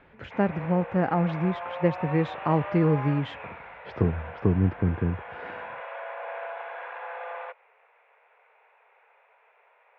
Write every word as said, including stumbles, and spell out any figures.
por estar de volta aos discos, desta vez ao teu disco. Estou, estou muito contente.